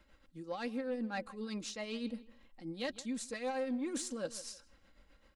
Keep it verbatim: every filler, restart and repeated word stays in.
You lie here in my cooling shade, and yet you say I am useless.